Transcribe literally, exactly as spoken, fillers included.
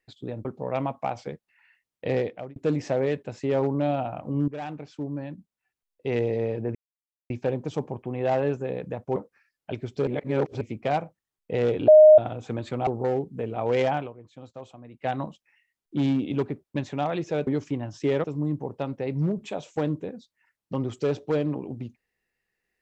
estudiando el programa PASE. Eh, ahorita Elizabeth hacía una, un gran resumen eh, de diferentes oportunidades de, de apoyo al que usted le ha querido clasificar. Eh, la, se mencionaba el rol de la O E A, la Organización de Estados Americanos, y, y lo que mencionaba Elizabeth, el apoyo financiero es muy importante. Hay muchas fuentes donde ustedes pueden ubicar